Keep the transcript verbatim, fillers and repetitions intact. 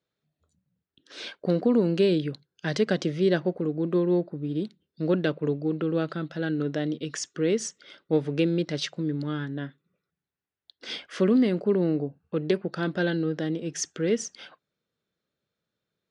Ku nkulungo eyo ate kati viirako ku luguudo olwokubiri ng'odda ku luguudo lwa Kampala Northern Express ovuga emmita kikumi mu ana. Fuluma enkulungo odde ku Kampala Northern Express